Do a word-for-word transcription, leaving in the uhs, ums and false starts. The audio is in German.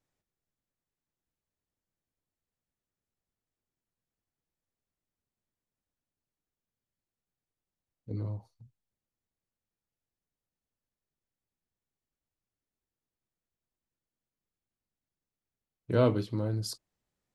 Genau. Ja, aber ich meine, es